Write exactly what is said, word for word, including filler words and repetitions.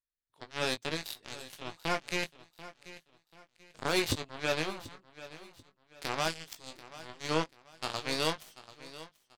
con una de tres, hizo el jaque, Rey se movió a de uno, Caballo se movió a B dos,